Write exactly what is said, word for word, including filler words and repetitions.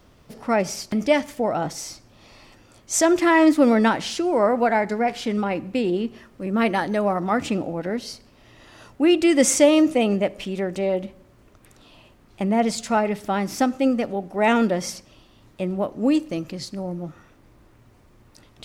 Christ and death for us. Sometimes when we're not sure what our direction might be, we might not know our marching orders, we do the same thing that Peter did, and that is try to find something that will ground us in what we think is normal.